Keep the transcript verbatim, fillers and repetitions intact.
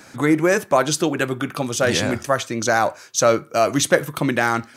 agreed with, but I just thought we'd have a good conversation. Yeah. We'd thrash things out. So uh, respect for coming down.